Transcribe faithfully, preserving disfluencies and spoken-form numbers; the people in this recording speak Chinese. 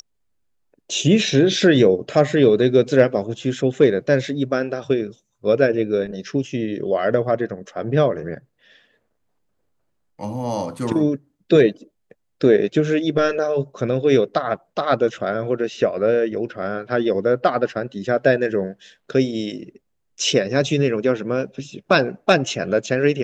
其实是有，它是有这个自然保护区收费的，但是一般它会合在这个你出去玩儿的话，这种船票里面。哦，就是对，对，就是一般它可能会有大大的船或者小的游船，它有的大的船底下带那种可以潜下去那种叫什么半半潜的潜水艇，